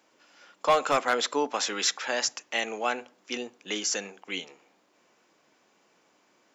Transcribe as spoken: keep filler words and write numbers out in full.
Concord Primary School, Pasir Ris Crest, and one Finlayson Green.